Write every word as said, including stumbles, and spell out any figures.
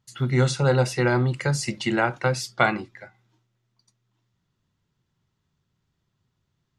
Estudiosa de la cerámica sigillata hispánica.